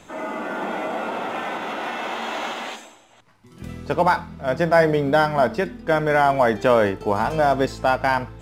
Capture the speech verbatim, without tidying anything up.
Chào các bạn, à, trên tay mình đang là chiếc camera ngoài trời của hãng Vestacam.